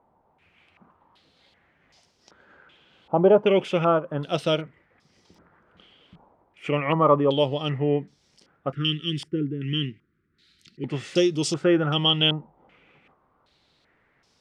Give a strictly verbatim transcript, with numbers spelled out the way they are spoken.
Han berättar också här en asar från Umar radiyallahu anhu att han anställde en man. Och då, då så säger den här mannen: